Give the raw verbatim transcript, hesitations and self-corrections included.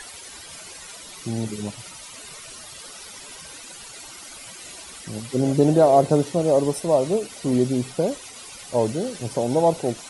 Hmm. Benim benim bir arkadaşımın bir arabası vardı. Q yedi X'te. Audi. Mesela onda var koltuk.